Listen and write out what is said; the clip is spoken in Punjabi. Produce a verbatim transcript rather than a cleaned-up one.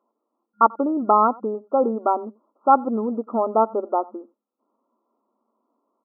ਆਪਣੀ ਬਾਂਹ 'ਤੇ ਘੜੀ ਬੰਨ੍ਹ ਸਭ ਨੂੰ ਦਿਖਾਉਂਦਾ ਫਿਰਦਾ ਸੀ।